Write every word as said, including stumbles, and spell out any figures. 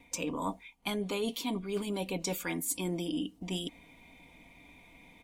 table, and they can really make a difference in the the